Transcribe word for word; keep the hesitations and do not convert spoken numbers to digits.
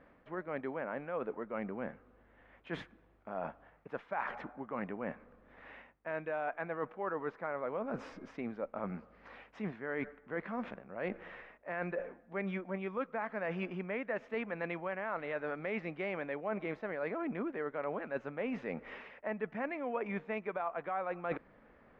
We're going to win. I know that we're going to win. Just, uh, it's a fact we're going to win. And uh, and the reporter was kind of like, well, that seems um, seems very very confident, right? And when you when you look back on that, he he made that statement, and then he went out and he had an amazing game, and they won game seven. You're like, oh, he knew they were going to win. That's amazing. And depending on what you think about a guy like Mike,